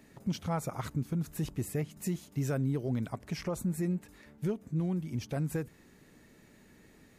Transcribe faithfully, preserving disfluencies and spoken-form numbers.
Straße achtundfünfzig bis sechzig die Sanierungen abgeschlossen sind, wird nun die Instandsetzung